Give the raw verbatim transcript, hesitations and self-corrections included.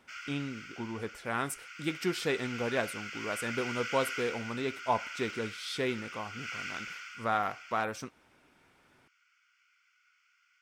این گروه ترنس یک جور شی انگاری از اون گروه هست، یعنی به اونا باز به عنوان یک آبجکت یا شی نگاه میکنن و براشون